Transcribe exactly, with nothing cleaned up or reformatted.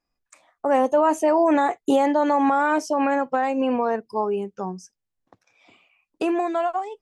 Ok, yo te voy a hacer una yéndonos más o menos para ahí mismo del COVID entonces. Inmunológico